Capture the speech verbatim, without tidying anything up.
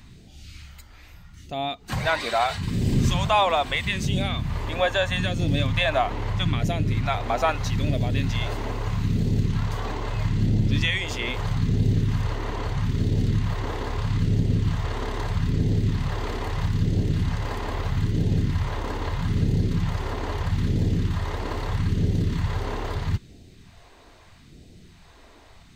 它亮起来，收到了没电信号，因为这现在是没有电的，就马上停了，马上启动了发电机，直接运行。